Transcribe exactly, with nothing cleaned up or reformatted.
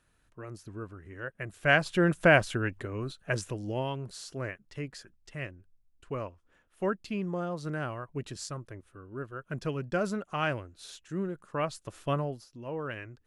runs the river here, and faster and faster it goes as the long slant takes it ten, twelve, fourteen miles an hour, which is something for a river, until a dozen islands strewn across the funnel's lower end